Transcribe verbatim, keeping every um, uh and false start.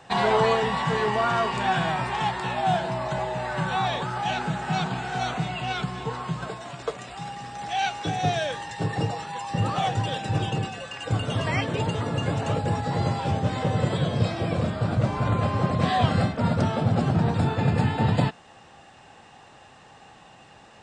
Noise for your Wildcats.